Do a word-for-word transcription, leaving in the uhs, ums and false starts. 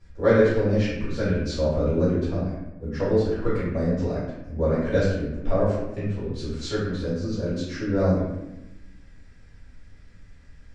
The right explanation presented itself at a later time, when troubles had quickened my intellect, and when I could estimate the powerful influence of circumstances at its true value.